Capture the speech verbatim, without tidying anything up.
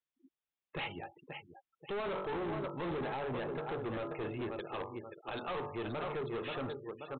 تحياتي تحياتي طوال القرون ظل العالم يعتقد بمركزية الأرض. الأرض هي المركز والشمس